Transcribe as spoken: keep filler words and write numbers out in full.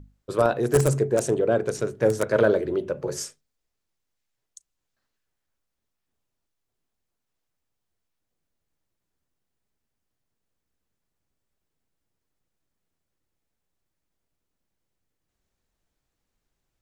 Pues va, es de esas que te hacen llorar, te, hace- te hacen sacar la lagrimita, pues.